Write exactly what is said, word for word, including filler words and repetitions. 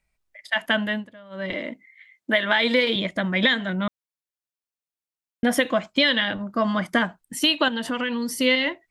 ya están dentro de, del baile y están bailando, ¿no? No se cuestionan cómo está. Sí, cuando yo renuncié,